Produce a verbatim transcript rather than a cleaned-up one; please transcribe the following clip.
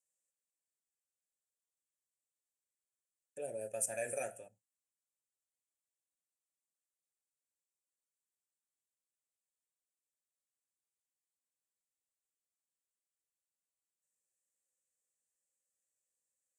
Claro, de pasar el rato.